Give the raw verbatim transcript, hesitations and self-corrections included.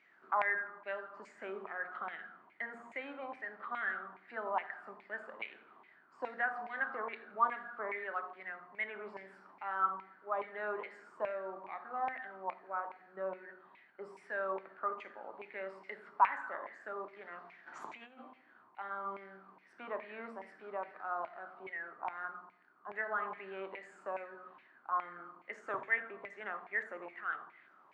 are built to save our time. And savings in time feel like simplicity. So that's one of the one of very like you know many reasons um, why Node is so popular and why, why Node is so approachable, because it's faster. So you know speed, um, speed of use and speed of, uh, of you know um, underlying V eight is so um, is so great because you know you're saving time.